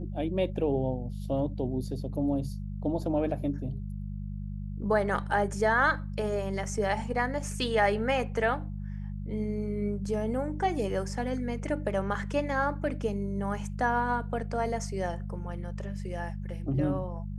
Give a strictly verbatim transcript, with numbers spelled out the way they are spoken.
¿Hay metro o son autobuses o cómo es? ¿Cómo se mueve la gente? Bueno, allá eh, en las ciudades grandes sí hay metro. Mm, yo nunca llegué a usar el metro, pero más que nada porque no está por toda la ciudad, como en otras ciudades. Por Ujú. ejemplo,